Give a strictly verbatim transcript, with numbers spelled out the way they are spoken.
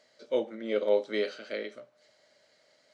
ook meer rood weergegeven.